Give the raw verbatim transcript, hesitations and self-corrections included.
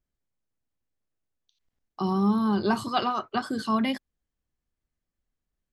อ๋อแล้วเขาก็แล้วแล้วคือเขาได้